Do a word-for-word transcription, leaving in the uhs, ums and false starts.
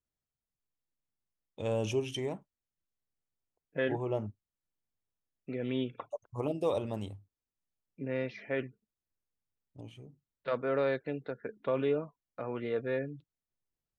آه جورجيا حلو. وهولندا. جميل. هولندا وألمانيا. ماشي حلو. ماشي. طب ايه رأيك انت في ايطاليا او اليابان